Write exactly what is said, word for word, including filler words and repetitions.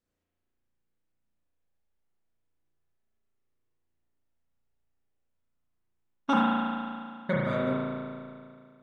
Ah, che bello.